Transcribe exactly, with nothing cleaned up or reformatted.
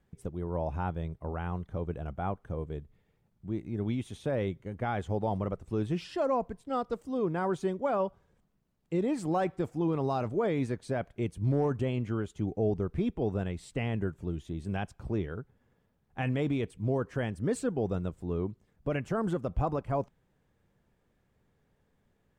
that we were all having around COVID and about COVID. We, you know, we used to say, guys, hold on, what about the flu? Just shut up, it's not the flu. Now we're saying, well, it is like the flu in a lot of ways, except it's more dangerous to older people than a standard flu season. That's clear. And maybe it's more transmissible than the flu. But in terms of the public health